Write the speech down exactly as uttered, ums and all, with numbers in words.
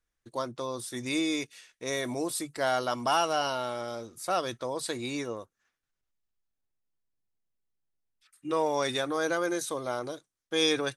En cuanto C D, eh, música, lambada, ¿sabe? Todo seguido. No, ella no era venezolana, pero